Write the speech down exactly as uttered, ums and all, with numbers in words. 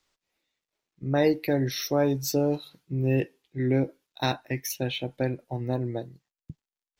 Michael Schweitzer naît le à Aix-la-Chapelle en Allemagne.